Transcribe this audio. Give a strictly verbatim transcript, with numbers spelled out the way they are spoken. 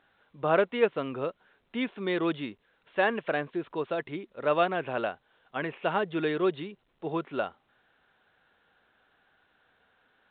भारतीय संघ तीस मे रोजी सॅन फ्रान्सिस्कोसाठी रवाना झाला आणि सहा जुलै रोजी पोहोचला.